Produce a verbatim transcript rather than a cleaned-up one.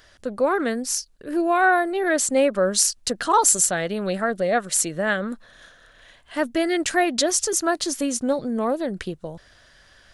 The Gormans, who are our nearest neighbors to Call Society, and we hardly ever see them, have been in trade just as much as these Milton Northern people.